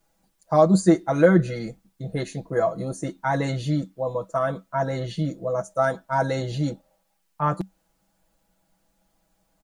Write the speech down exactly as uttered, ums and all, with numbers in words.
How to say allergy in Haitian Creole? You will say allergie one more time, allergie one last time, allergie. How to